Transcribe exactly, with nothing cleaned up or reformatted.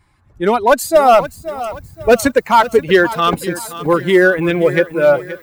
You know what? Let's uh, let's, uh, let's hit the cockpit here, Tom, since we're here, and then we'll hit the